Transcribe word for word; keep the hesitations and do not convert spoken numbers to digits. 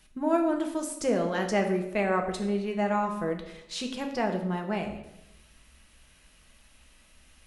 More wonderful still, at every fair opportunity that offered, she kept out of my way.